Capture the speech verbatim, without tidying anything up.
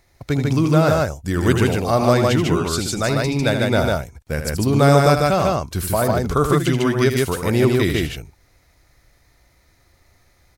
Blue Nile, the original online jeweler since nineteen ninety-nine. That's Blue Nile dot com to find the perfect jewelry gift for any occasion.